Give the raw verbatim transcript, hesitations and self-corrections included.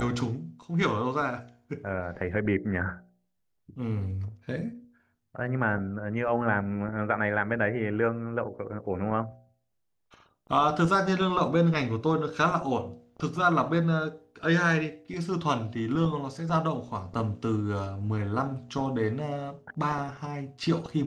Đều trúng, không hiểu ở đâu ra. Ờ, thầy hơi bịp nhỉ. Ừ, thế. Ờ, nhưng mà như ông làm dạo này làm bên đấy thì lương lậu ổn đúng không? À, thực ra như lương lậu bên ngành của tôi nó khá là ổn. Thực ra là bên ờ, a i đi, kỹ sư thuần thì lương nó sẽ dao động khoảng tầm từ ờ, mười lăm cho đến uh, ba mươi hai triệu khi